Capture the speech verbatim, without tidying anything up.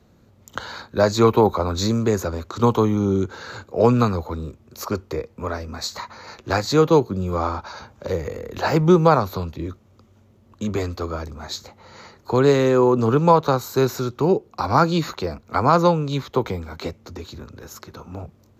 ラジオトーカーのジンベエザメクノという女の子に作ってもらいました。ラジオトークには、えー、ライブマラソンというイベントがありまして、これをノルマを達成すると天岐阜県、アマゾンギフト券がゲットできるんですけども、